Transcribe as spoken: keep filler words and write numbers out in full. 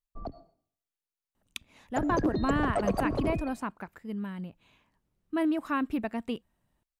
แล้วปรากฏว่าหลังจากที่ได้โทรศัพท์กลับคืนมาเนี่ยมันมีความผิดปกติ